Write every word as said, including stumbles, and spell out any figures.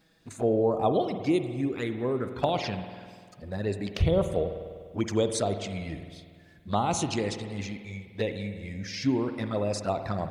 For I want to give you a word of caution, and that is be careful which website you use. My suggestion is you, you, that you use sure M L S dot com.